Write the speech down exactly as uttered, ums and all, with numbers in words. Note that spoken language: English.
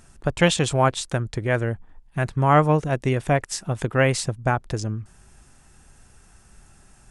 Patricius watched them together and marveled at the effects of the grace of baptism.